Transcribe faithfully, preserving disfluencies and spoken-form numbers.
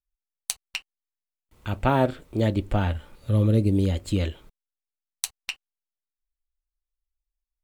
Apar nyadi par romre gi mia achiel.